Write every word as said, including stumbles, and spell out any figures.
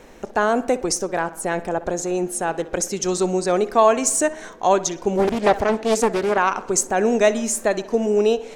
importante, questo grazie anche alla presenza del prestigioso Museo Nicolis. Oggi il Comune di Villafranchese aderirà a questa lunga lista di comuni